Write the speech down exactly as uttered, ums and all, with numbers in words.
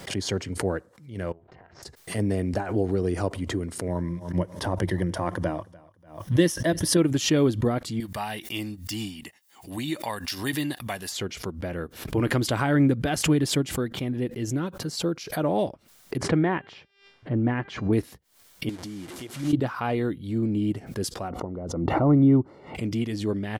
actually searching for it, you know, and then that will really help you to inform on what topic you're going to talk about. This episode of the show is brought to you by Indeed. We are driven by the search for better. But when it comes to hiring, the best way to search for a candidate is not to search at all. It's to match and match with Indeed. If you need to hire, you need this platform, guys. I'm telling you, Indeed is your match